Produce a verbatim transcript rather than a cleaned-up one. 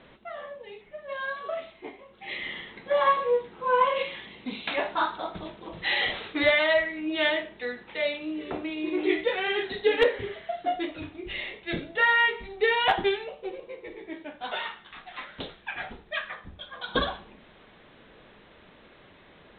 That is quite a show. Very entertaining.